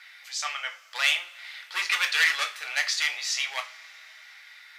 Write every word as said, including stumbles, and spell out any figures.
For someone to blame, please give a dirty look to the next student you see. What?